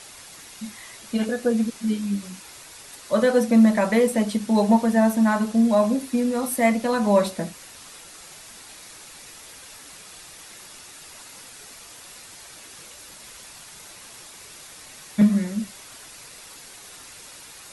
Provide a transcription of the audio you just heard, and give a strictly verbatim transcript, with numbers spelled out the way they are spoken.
E outra coisa que me, outra coisa que vem na minha cabeça é, tipo, alguma coisa relacionada com algum filme ou série que ela gosta. Uhum.